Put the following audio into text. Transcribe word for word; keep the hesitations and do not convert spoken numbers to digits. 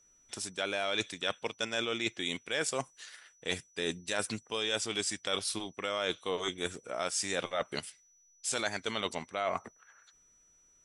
Entonces ya le daba listo, y ya por tenerlo listo y impreso, este, ya podía solicitar su prueba de COVID es- así de rápido. Entonces la gente me lo compraba.